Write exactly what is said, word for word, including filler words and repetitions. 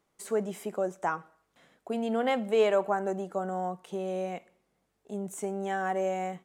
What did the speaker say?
sue difficoltà. Quindi non è vero quando dicono che insegnare